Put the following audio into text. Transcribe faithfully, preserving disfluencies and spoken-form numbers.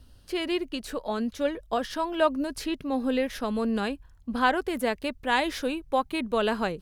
পুডুচেরির কিছু অঞ্চল অসংলগ্ন ছিটমহলের সমন্বয়, ভারতে যাকে প্রায়শই 'পকেট' বলা হয়।